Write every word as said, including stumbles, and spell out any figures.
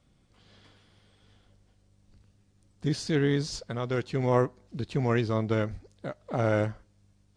This series, another tumor, the tumor is on the uh, uh,